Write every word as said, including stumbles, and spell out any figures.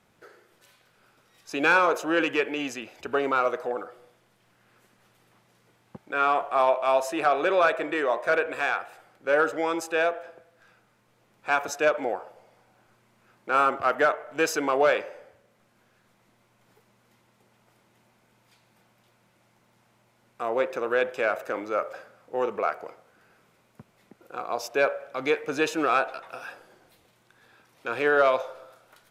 See, now it's really getting easy to bring them out of the corner. Now, I'll, I'll see how little I can do. I'll cut it in half. There's one step, half a step more. Now, I'm, I've got this in my way. I'll wait till the red calf comes up, or the black one. I'll step, I'll get position right. Now here I'll